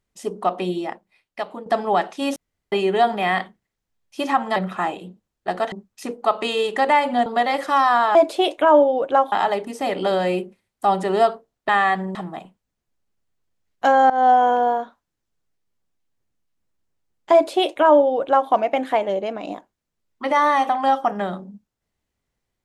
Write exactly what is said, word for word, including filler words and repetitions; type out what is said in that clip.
สิบกว่าปีอ่ะกับคุณตำรวจที่คดีเรื่องเนี้ย ที่ทำงานใคร แล้วก็สิบกว่าปีก็ได้เงินไม่ได้ค่าที่เราเราอะไรพิเศษเลยตองจะเลือกการทำไมเออไอ้ที่เราเราขอไม่เป็นใครเลยได้ไหมอ่ะไม่ได้ต้องเลือกคนหนึ่ง